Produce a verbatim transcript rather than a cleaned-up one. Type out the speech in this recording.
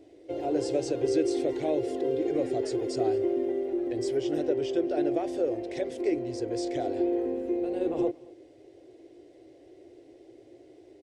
Alles, was er besitzt, verkauft, um die Überfahrt zu bezahlen. Inzwischen hat er bestimmt eine Waffe und kämpft gegen diese Mistkerle. Wenn er überhaupt...